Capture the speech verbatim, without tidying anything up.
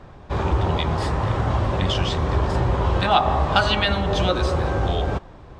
と思います。練習してみてください。では初めのうちはですね、こう